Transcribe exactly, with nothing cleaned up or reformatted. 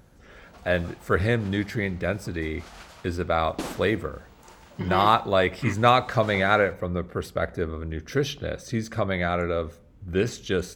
And for him, nutrient density is about flavor. Mm-hmm. Not like, he's not coming at it from the perspective of a nutritionist. He's coming at it of, this just